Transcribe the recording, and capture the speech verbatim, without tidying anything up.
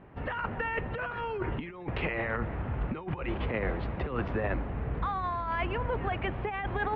Stop that dude! You don't care. Nobody cares till it's them. Aw, you look like a sad little